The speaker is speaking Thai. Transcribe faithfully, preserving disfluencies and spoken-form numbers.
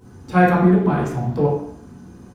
ใช่ครับมีลูกหมาอีกสองตัว